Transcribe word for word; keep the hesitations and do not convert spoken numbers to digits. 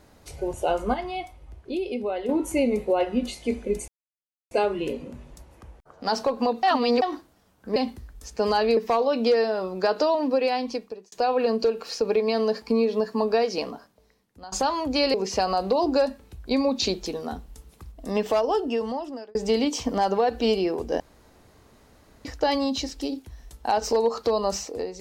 сознания и эволюции мифологических представлений. Насколько мы понимаем, становилась мифология в готовом варианте представлена только в современных книжных магазинах. На самом деле она долго и мучительно. Мифологию можно разделить на два периода. Хтонический, от слова «хтонос»